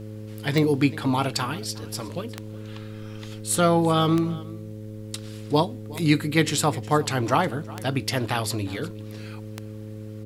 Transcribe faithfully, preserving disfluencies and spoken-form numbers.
I think it will be commoditized at some point. So, um, well, you could get yourself a part-time driver. That'd be ten thousand dollars a year.